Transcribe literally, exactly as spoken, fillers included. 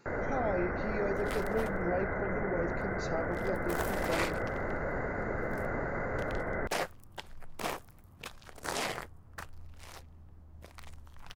Craig hi oedd y gyflwynwraig menywaidd cyntaf o Wledig Prydain.